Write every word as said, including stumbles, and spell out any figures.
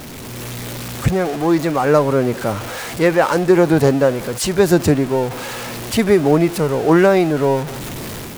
그냥 모이지 말라고 그러니까 예배 안 드려도 된다니까 집에서 드리고 티비 모니터로 온라인으로